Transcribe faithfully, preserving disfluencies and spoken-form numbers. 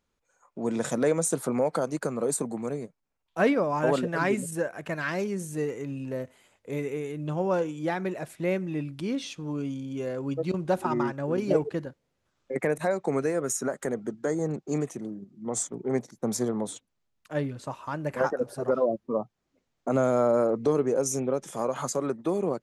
واللي خلاه يمثل في المواقع دي كان رئيس الجمهورية. ايوه، هو اللي علشان قال له. عايز، كان عايز ال... ال- ان هو يعمل افلام للجيش وي... ويديهم دفعة معنوية وكده. كانت حاجة كوميدية، بس لا كانت بتبين قيمة المصري وقيمة التمثيل المصري. ايوه صح، عندك هي حق كانت حاجة بصراحة. روعة بصراحة. أنا الظهر بيأذن دلوقتي، فهروح أصلي الظهر.